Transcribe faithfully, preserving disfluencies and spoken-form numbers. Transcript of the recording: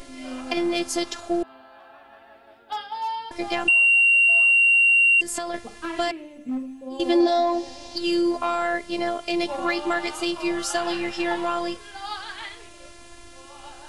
And it's a tour down the cellar. But even though you are, you know, in a great market, say if you're a seller, you're here in Raleigh,